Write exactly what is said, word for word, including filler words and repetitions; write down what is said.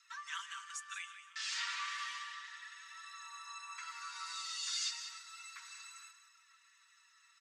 ഞാനാണ് സ്ത്രീ.